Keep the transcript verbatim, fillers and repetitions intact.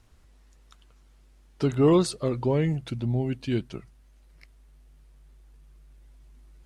The girls are going to the movie theatre.